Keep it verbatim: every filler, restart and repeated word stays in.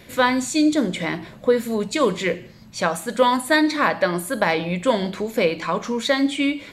藩新政权，恢复旧制。小思庄、三岔等四百余众土匪逃出山区，